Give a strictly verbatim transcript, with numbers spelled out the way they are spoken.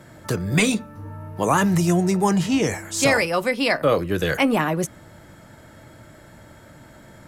To me? Well, I'm the only one here, so... Jerry, over here. Oh, you're there. And yeah, I was...